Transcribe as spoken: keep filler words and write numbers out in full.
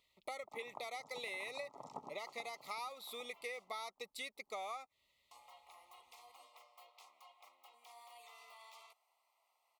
water फिल्टरक लेल रखरखाव शुल्क के बातचीत क